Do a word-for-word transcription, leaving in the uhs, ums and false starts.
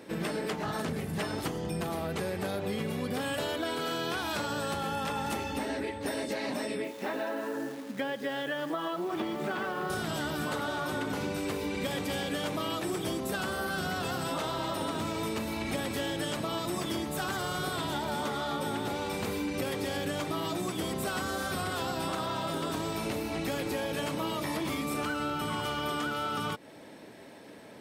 नाद नभी उधळला विठ्ठल जय हरी विठ्ठल गजर माऊलीचा गजर माऊलीचा गजर माऊलीचा गजर माऊलीचा गजर माऊलीचा